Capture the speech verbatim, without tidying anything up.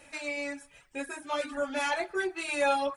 This is my dramatic reveal.